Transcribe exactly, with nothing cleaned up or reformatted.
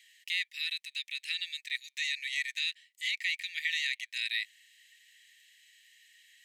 K ಭಾರತದ ಪ್ರಧಾನಮಂತ್ರಿ ಹುದ್ದೆಯನ್ನು ಏರಿದ ಏಕೈಕ ಮಹಿಳೆಯಾಗಿದ್ದಾರೆ.